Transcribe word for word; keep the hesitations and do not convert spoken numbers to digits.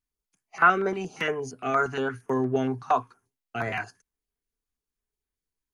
“How many hens are there for one cock?” I asked.